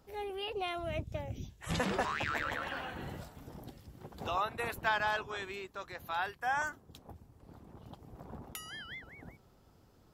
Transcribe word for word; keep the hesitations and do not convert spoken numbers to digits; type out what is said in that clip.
¿Dónde estará el huevito que falta?